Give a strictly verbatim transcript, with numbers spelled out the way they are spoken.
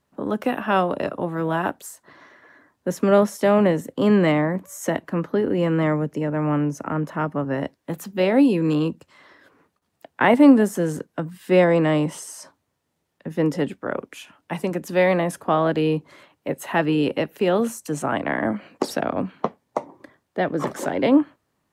But look at how it overlaps. This middle stone is in there. It's set completely in there with the other ones on top of it. It's very unique. I think this is a very nice vintage brooch. I think it's very nice quality. It's heavy. It feels designer. So that was exciting.